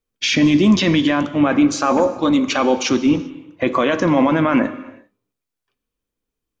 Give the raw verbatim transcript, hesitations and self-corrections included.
شنیدین که میگن اومدیم ثواب کنیم کباب شدیم؟ حکایت مامان منه.